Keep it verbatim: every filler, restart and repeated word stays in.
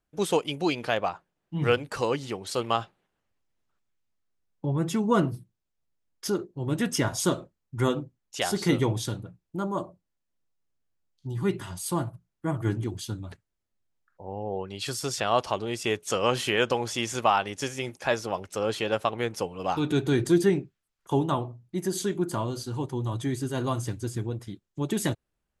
不说应不应该吧，嗯，人可以永生吗？我们就问，这我们就假设人是可以假设永生的，那么你会打算让人永生吗？哦，你就是想要讨论一些哲学的东西是吧？你最近开始往哲学的方面走了吧？对对对，最近头脑一直睡不着的时候，头脑就一直在乱想这些问题，我就想。